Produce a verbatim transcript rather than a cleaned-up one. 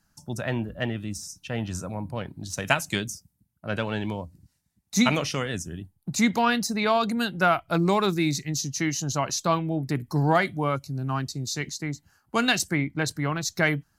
to end any of these changes at one point and just say, that's good, and I don't want any more. You, I'm not sure it is, really. Do you buy into the argument that a lot of these institutions like Stonewall did great work in the nineteen sixties? Well, let's be let's be honest, Gabe,